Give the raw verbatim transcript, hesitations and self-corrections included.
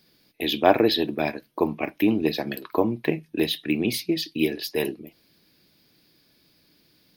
Es va reservar compartint-les amb el comte les primícies i els delme.